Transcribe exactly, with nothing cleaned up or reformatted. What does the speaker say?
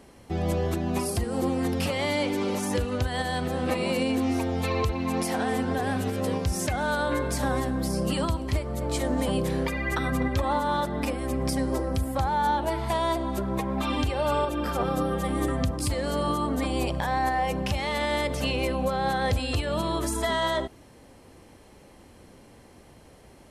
Suitcase of memories, time after sometimes you picture me. I'm walking too far ahead, you're calling to me. I can't hear what you've said.